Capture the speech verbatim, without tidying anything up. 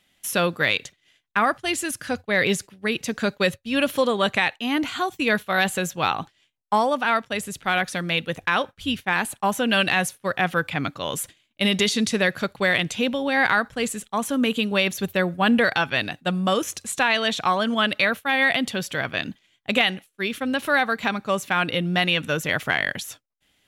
So great. Our Place's cookware is great to cook with, beautiful to look at, and healthier for us as well. All of Our Place's products are made without P FAS, also known as forever chemicals. In addition to their cookware and tableware, Our Place is also making waves with their Wonder Oven, the most stylish all-in-one air fryer and toaster oven. Again, free from the forever chemicals found in many of those air fryers.